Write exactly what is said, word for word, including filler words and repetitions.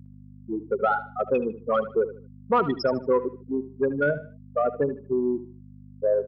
excuse for that. I think it's trying to, might be some sort of excuse in there, but I think the, the